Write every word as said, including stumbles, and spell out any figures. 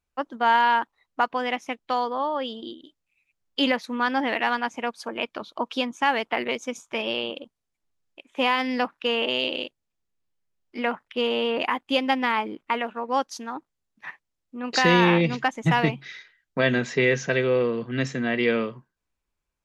va, va a poder hacer todo y, y los humanos de verdad van a ser obsoletos. O quién sabe, tal vez este sean los que los que atiendan al, a los robots, ¿no? Nunca, Sí, nunca se sabe. bueno, sí es algo, un escenario